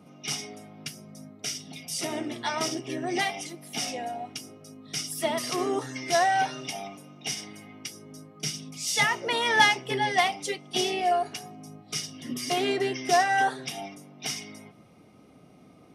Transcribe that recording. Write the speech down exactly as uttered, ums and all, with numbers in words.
Turn me on with your electric feel. Said, ooh, girl, shock me like an electric eel. Baby girl,